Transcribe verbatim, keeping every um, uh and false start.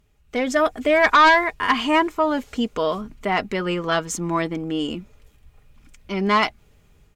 There's a, there are a handful of people that Billy loves more than me. And that